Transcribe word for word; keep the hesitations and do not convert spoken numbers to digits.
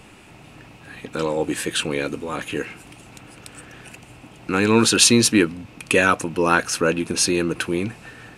That'll all be fixed when we add the black here. Now you'll notice there seems to be a gap of black thread you can see in between.